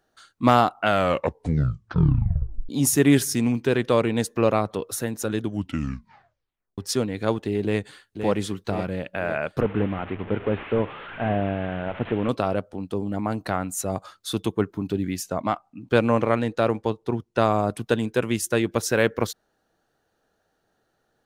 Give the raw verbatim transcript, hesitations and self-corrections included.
ma uh, appunto inserirsi in un territorio inesplorato senza le dovute precauzioni e cautele le, può risultare le, eh, problematico. Per questo eh, facevo notare appunto una mancanza sotto quel punto di vista. Ma per non rallentare un po' tutta, tutta l'intervista, io passerei al prossimo